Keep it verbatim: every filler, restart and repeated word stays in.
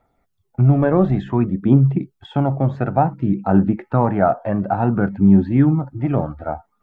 Numerosi suoi dipinti sono conservati al Victoria and Albert Museum di Londra.